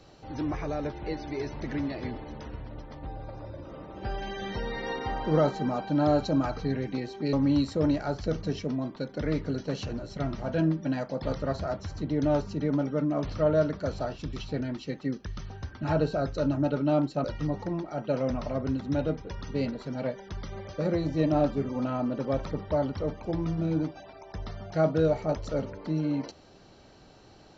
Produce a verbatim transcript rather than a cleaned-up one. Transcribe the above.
ዝመሓላለፍ ኤስ ቢ ኤስ ትግርኛ እዩ ክቡራት ሰማዕትና ሰማዕቲ ሬድዮ ኤስ ቢ ኤስ ሎሚ ሶኒ ዓሰርተ ሸሞንተ ጥሪ ክልተ ሽሕን ዕስራን ሓደን ብናይ ኣቆጣፅራ ሰዓት ስቱድዮና ስቱድዮ መልበርን ኣውስትራልያ ልካ ሰዓት ሽዱሽተ ናይ ምሸት እዩ ንሓደ ሰዓት ፀንሕ መደብና ምሳል ዕድመኩም ኣዳለውን ኣቕራብን ዝመደብ በየነ ሰመረ ድሕሪ ዜና ዝህልውና መደባት ክፋልጠኩም ካብ ሓፀርቲ